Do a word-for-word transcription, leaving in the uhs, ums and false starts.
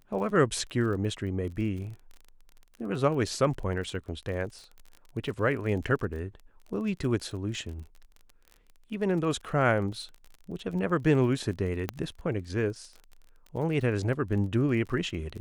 However obscure a mystery may be, there is always some point or circumstance which, if rightly interpreted, will lead to its solution. Even in those crimes which have never been elucidated, this point exists, only it has never been duly appreciated.